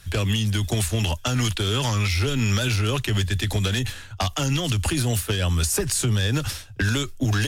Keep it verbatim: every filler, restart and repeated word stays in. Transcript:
Permis de confondre un auteur, un jeune majeur qui avait été condamné à un an de prison ferme. Cette semaine, le ou les